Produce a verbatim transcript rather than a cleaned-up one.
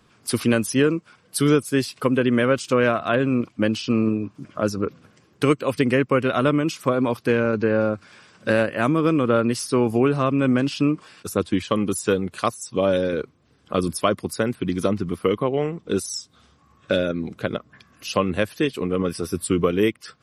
zu finanzieren. Zusätzlich kommt ja die Mehrwertsteuer allen Menschen, also drückt auf den Geldbeutel aller Menschen, vor allem auch der der äh, ärmeren oder nicht so wohlhabenden Menschen. Das ist natürlich schon ein bisschen krass, weil also zwei Prozent für die gesamte Bevölkerung ist ähm, keine, schon heftig. Und wenn man sich das jetzt so überlegt,